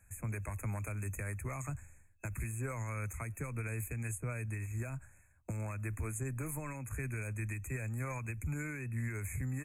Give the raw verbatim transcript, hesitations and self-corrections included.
départementale des territoires. Plusieurs tracteurs de la F N S E A et des J A ont déposé devant l'entrée de la D D T à Niort des pneus et du fumier.